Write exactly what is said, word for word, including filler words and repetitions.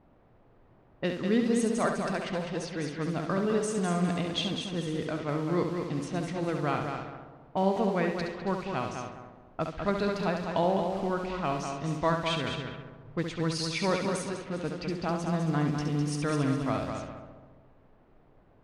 It revisits architectural history from the earliest known ancient city of Uruk in central Iraq, all the way to Cork House, a prototype all-cork house in Berkshire, which was shortlisted for the two thousand nineteen Sterling Prize.